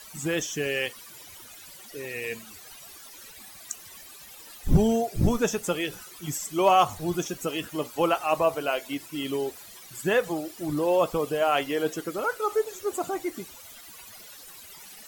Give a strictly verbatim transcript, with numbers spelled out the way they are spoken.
זה ש הוא הוא זה שצריך לסלוח, הוא זה שצריך לבוא לאבא ולהגיד כאילו זה, והוא לא, אתה יודע, הילד שכזה רק רציתי שתשחק איתי.